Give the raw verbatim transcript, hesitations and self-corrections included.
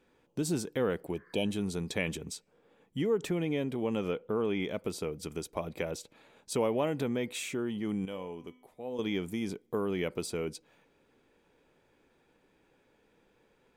This is Eric with Dungeons and Tangents. You are tuning in to one of the early episodes of this podcast, so I wanted to make sure you know the quality of these early episodes